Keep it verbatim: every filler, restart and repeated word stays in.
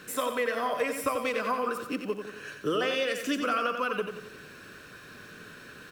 So many, it's so many homeless people laying and sleeping all up under the